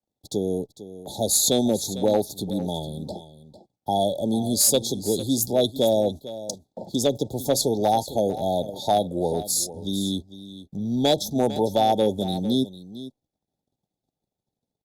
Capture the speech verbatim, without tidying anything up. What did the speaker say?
has so much wealth to be mined. Uh, I mean, he's such a great. He's like uh, he's like the Professor Lockhart at Hogwarts. The much more bravado than he needs.